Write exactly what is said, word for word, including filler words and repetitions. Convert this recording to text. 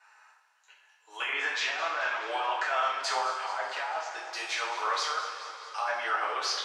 Ladies and gentlemen, welcome to our podcast, The Digital Grocer. I'm your host,